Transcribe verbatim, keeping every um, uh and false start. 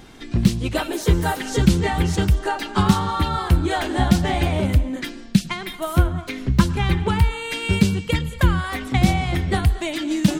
You got me shook up, shook down, shook up on your loving. And boy, I can't wait to get started loving you.